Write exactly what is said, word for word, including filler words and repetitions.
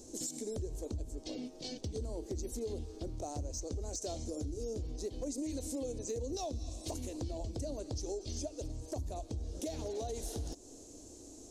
screwed it for everybody. You know, because you feel embarrassed. Like when I start going, oh, he's making a fool of the table. No, fucking not. I'm telling a joke. Shut the fuck up. Get a life.